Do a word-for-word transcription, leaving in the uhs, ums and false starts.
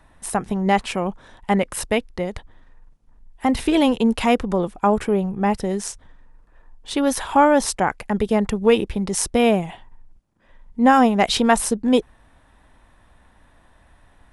something natural and expected, and feeling incapable of altering matters, she was horror-struck and began to weep in despair, knowing that she must submit